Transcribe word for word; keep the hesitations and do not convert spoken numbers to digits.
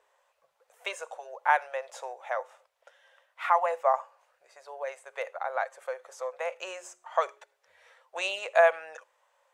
physical and mental health. However, this is always the bit that I like to focus on, there is hope. We um